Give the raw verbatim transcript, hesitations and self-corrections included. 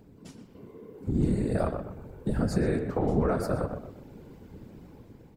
ये यहाँ से थोड़ा सा